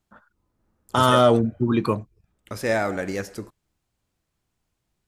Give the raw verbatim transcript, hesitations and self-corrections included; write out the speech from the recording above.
O sea, a un público. o sea, hablarías tú.